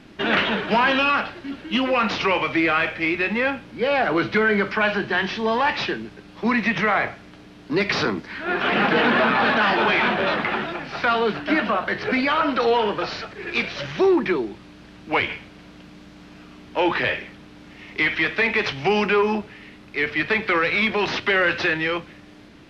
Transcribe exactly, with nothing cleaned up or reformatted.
Why not? You once drove a V I P, didn't you? Yeah, it was during a presidential election. Who did you drive? Nixon. Now, wait a minute. Fellas, give up. It's beyond all of us. It's voodoo. Wait. Okay. If you think it's voodoo, if you think there are evil spirits in you,